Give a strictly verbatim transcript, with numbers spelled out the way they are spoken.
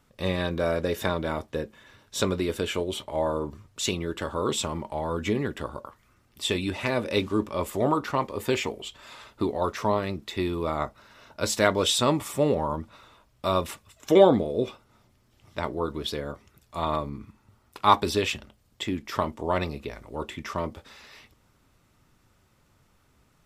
And uh, they found out that some of the officials are senior to her, some are junior to her. So you have a group of former Trump officials who are trying to uh, establish some form of formal, that word was there, um, opposition to Trump running again, or to Trump